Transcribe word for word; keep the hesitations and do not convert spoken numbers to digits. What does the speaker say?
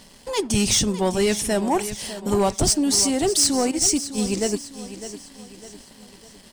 Adi yekcem Buḍyaf tamurt d waṭas n usirem s wayes i d-yegla deg